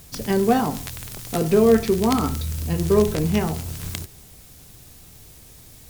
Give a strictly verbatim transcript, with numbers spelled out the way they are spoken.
and wealth, a door to want and broken health.